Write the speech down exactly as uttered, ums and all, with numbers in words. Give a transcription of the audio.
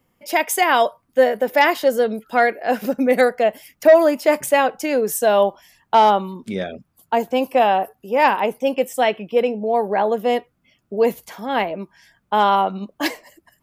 checks out. The the fascism part of America totally checks out too. So um, yeah, I think uh, yeah, I think it's like getting more relevant with time. Um,